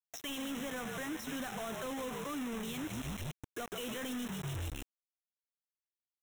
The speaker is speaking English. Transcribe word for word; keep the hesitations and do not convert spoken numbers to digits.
Same is a reference to the Otto Waco Union located in